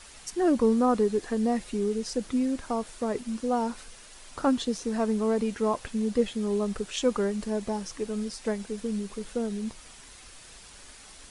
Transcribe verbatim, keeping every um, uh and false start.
Snowball nodded at her nephew with a subdued, half-frightened laugh, conscious of having already dropped an additional lump of sugar into her basket on the strength of the nuclear ferment.